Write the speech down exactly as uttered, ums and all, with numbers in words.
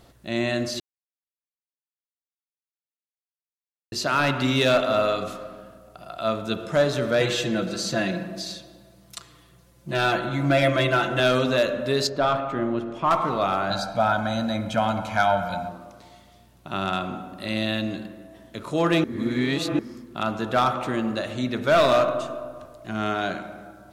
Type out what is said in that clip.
And so this idea of, of the preservation of the saints. Now, you may or may not know that this doctrine was popularized by a man named John Calvin. Um, and according to uh, the doctrine that he developed, uh,